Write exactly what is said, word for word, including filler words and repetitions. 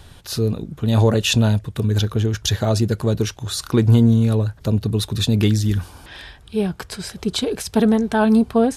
úplně horečné, potom bych řekl, že už přichází takové trošku sklidnění, ale tam to byl skutečně gejzír. Jak co se týče experimentální poezie?